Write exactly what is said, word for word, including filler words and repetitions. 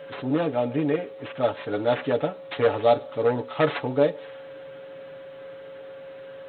सोनिया गांधी ने इसका शिलान्यास किया था। छह हजार करोड़ खर्च हो गए।